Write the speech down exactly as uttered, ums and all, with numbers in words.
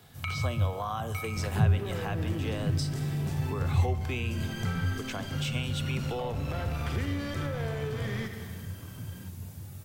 Playing a lot of things that haven't yet happened yet. We're hoping, we're trying to change people.